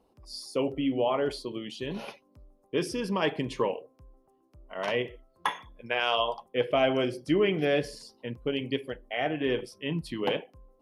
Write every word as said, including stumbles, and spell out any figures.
soapy water solution. This is my control, all right? Now, if I was doing this and putting different additives into it,